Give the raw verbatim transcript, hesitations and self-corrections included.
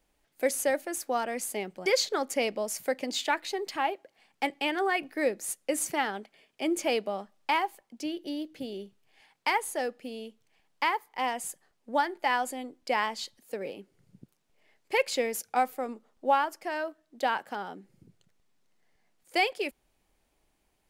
for surface water sampling. Additional tables for construction type and analyte groups is found in Table F D E P, S O P, F S one thousand dash three. Pictures are from wildco dot com. Thank you.